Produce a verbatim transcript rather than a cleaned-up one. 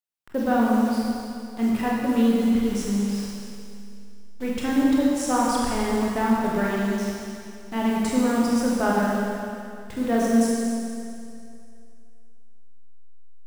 the bones, and cut the meat in pieces. Return it to the saucepan without the brains, adding two ounces of butter, two dozen